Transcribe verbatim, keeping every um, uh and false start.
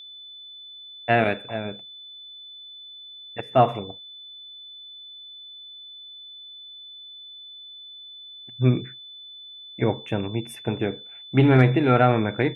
Evet, evet. Estağfurullah. Hı, yok canım, hiç sıkıntı yok. Bilmemek değil, öğrenmemek ayıp.